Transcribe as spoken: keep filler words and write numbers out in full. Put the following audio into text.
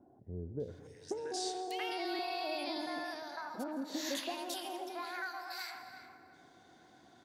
is this. Is this.